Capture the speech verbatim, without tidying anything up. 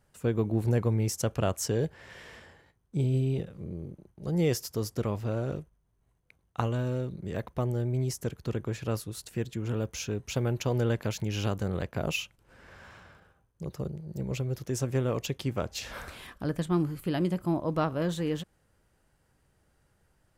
twojego głównego miejsca pracy i no nie jest to zdrowe, ale jak pan minister któregoś razu stwierdził, że lepszy przemęczony lekarz niż żaden lekarz, no to nie możemy tutaj za wiele oczekiwać. Ale też mam chwilami taką obawę, że jeżeli